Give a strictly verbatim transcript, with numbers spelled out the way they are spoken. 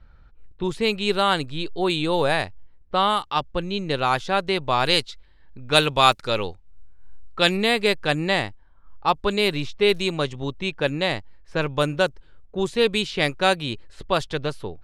तुसें गी र्‌हानगी होई होऐ तां अपनी नराशा दे बारे च गल्ल-बात करो, कन्नै गै कन्नै अपने रिश्ते दी मजबूती कन्नै सरबंधत कुसै बी शैंका गी स्पश्ट दस्सो।